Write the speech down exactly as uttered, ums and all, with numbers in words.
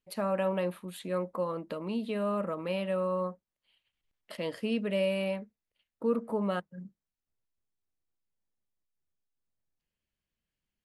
hecho ahora una infusión con tomillo, romero, jengibre, cúrcuma.